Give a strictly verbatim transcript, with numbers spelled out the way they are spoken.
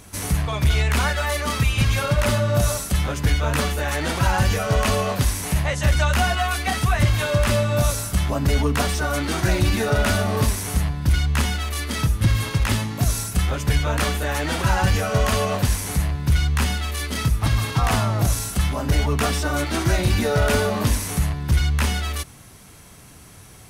Con mi hermano en un vídeo, los Pífanos en el radio. Eso es todo lo que sueño when they will pass on the radio. Los Pífanos en el radio. When they will pass on the radio.